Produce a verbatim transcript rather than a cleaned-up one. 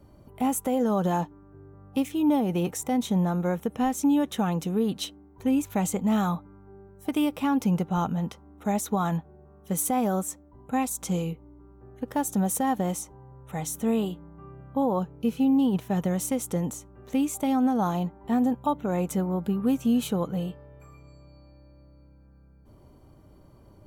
Estee Lauder. If you know the extension number of the person you are trying to reach, please press it now. For the accounting department, press one. For sales, press two. For customer service, press three. Or, if you need further assistance, please stay on the line and an operator will be with you shortly.